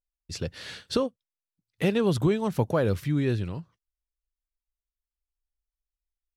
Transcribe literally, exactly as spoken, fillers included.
It's like, so, and it was going on for quite a few years, you know.